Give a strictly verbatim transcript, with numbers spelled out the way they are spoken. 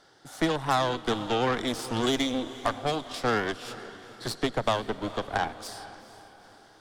feel how the Lord is leading our whole church to speak about the book of Acts.